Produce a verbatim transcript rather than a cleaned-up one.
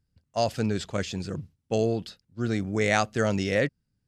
Often those questions are bold, really way out there on the edge.